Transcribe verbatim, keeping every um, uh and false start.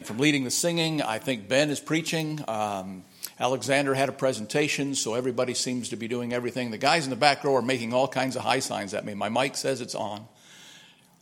from leading the singing. I think Ben is preaching. Um, Alexander had a presentation, so everybody seems to be doing everything. The guys in the back row are making all kinds of high signs at me. My mic says it's on.